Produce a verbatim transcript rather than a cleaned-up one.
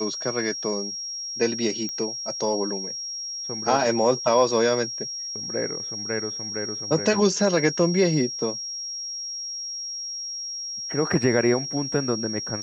busca reggaetón del viejito a todo volumen. Sombrero, Ah, en modo altavoz, obviamente. sombrero, sombrero, sombrero, ¿No te sombrero. gusta el reggaetón viejito? Creo que llegaría a un punto en donde me cansaría